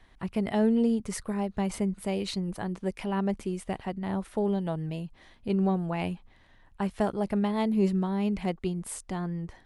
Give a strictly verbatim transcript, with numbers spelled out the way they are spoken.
I can only describe my sensations under the calamities that had now fallen on me in one way. I felt like a man whose mind had been stunned.